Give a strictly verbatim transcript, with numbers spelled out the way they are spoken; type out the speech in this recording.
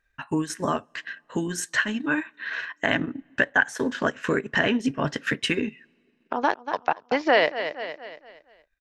Hose lock, hose timer, um, but that sold for like forty pounds. He bought it for two. Oh, that's not bad, is it?